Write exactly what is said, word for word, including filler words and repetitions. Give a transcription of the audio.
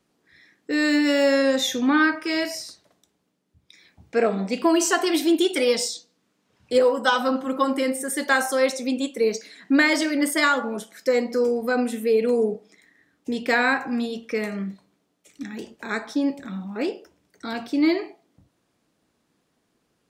Uh, Schumacher. Pronto, e com isto já temos vinte e três. Eu dava-me por contente se acertasse só estes vinte e três, mas eu ainda sei alguns, portanto vamos ver o Mika, Mika, ai, Akin, ai, Akinen,